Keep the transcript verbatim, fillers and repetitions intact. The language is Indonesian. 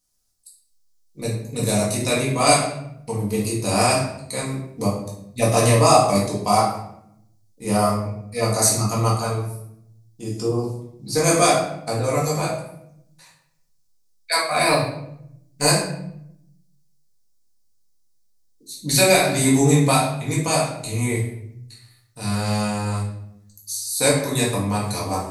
Ne- negara kita nih Pak, pemimpin kita kan bap jatahnya Bapak itu Pak, yang yang kasih makan-makan itu. Bisa nggak Pak? Ada orang nggak Pak? Rafael, hah? Bisa nggak dihubungin Pak? Ini Pak, gini, eh, saya punya teman kawan.